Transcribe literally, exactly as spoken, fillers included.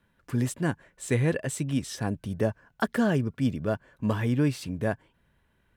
ꯄꯨꯂꯤꯁꯅ ꯁꯦꯍꯔ ꯑꯁꯤꯒꯤ ꯁꯥꯟꯇꯤꯗ ꯑꯀꯥꯏꯕ ꯄꯤꯔꯤꯕ ꯃꯍꯩꯔꯣꯏꯁꯤꯡꯗ